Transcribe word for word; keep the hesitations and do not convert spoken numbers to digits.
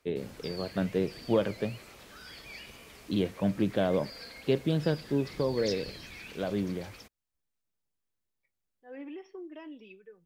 que es bastante fuerte y es complicado. ¿Qué piensas tú sobre la Biblia? La Biblia es un gran libro.